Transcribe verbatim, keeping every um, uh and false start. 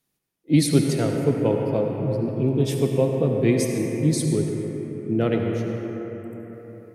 Eastwood Town Football Club was an English football club based in Eastwood, Nottinghamshire.